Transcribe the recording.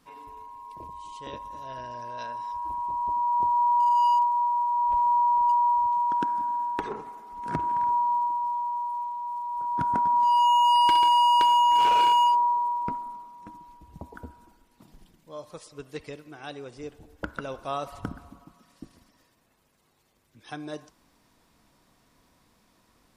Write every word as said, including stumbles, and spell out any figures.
وأخص بالذكر معالي وزير الأوقاف محمد